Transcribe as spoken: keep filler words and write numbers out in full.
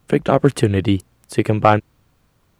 perfect opportunity to combine